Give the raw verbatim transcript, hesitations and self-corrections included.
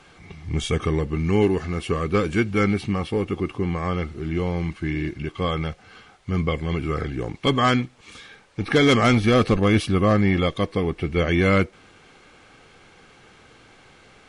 مساك الله بالنور، وإحنا سعداء جدا نسمع صوتك وتكون معنا اليوم في لقائنا من برنامج رأي اليوم. طبعا نتكلم عن زيارة الرئيس الإيراني إلى قطر والتداعيات